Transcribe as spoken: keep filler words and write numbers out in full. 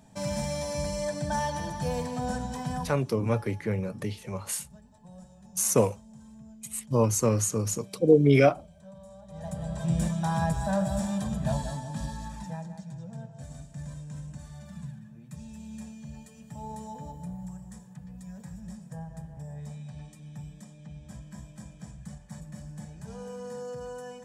ちゃんとうまくいくようになってきてます。そう。そうそうそうそう。とろみが。